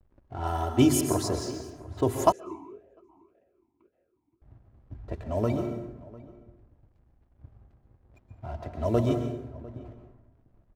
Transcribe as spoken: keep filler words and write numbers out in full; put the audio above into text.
uh, this process. So firstly, technology, uh, technology,